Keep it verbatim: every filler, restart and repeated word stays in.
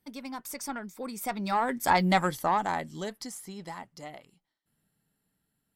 Giving up six hundred forty-seven yards, I never thought I'd live to see that day.